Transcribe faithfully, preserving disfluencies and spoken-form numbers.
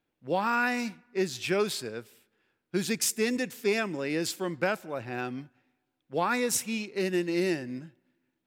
Why is Joseph, whose extended family is from Bethlehem, why is he in an inn